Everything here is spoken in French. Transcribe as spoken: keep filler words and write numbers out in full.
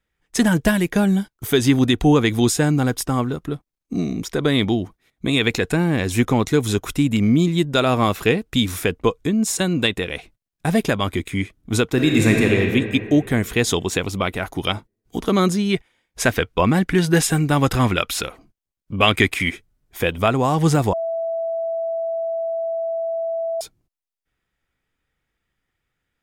Tu sais, dans le temps à l'école, là, vous faisiez vos dépôts avec vos scènes dans la petite enveloppe. Là. Hum, c'était bien beau. Mais avec le temps, à ce compte-là vous a coûté des milliers de dollars en frais, puis vous ne faites pas une scène d'intérêt. Avec la Banque Q, vous obtenez des intérêts élevés et aucun frais sur vos services bancaires courants. Autrement dit, ça fait pas mal plus de scènes dans votre enveloppe, ça. Banque Q, faites valoir vos avoirs.